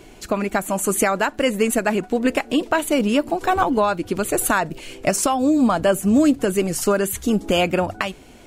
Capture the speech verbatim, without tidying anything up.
de Comunicação Social da Presidência da República em parceria com o Canal Gov, que você sabe, é só uma das muitas emissoras que integram a